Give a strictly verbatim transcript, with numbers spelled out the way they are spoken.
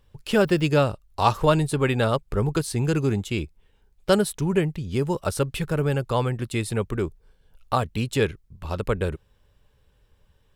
ముఖ్య అతిథిగా ఆహ్వానించబడిన ప్రముఖ సింగర్ గురించి తన స్టూడెంట్ ఏవో అసభ్యకరమైన కామెంట్లు చేసినప్పుడు ఆ టీచర్ బాధపడ్డారు.